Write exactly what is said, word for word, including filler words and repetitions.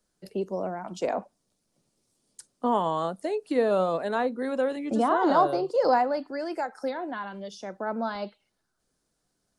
people around you. Oh, thank you. And I agree with everything you just yeah, said. Yeah, no, thank you. I like really got clear on that on this trip where I'm like,